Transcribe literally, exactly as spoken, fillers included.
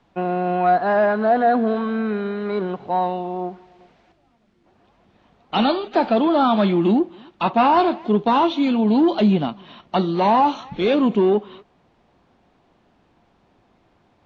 وآمنهم من خوف. అనంత కరుణామయుడు అపార కృపాశీలుడు అయిన అల్లాహ్ పేరుతో